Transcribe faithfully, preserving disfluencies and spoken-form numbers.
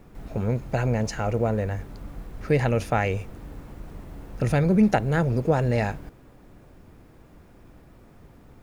ผมต้องไปทำงานเช้าทุกวันเลยนะเพื่อทันรถไฟรถไฟมันก็วิ่งตัดหน้าผมทุกวันเลยอะ